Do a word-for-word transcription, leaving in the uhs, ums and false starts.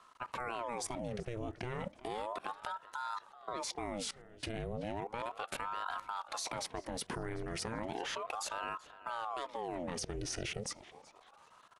operators that need to be looked at, and listeners. Today will be a little benefit from it and not discuss what those parameters are that you should consider when making your investment decisions.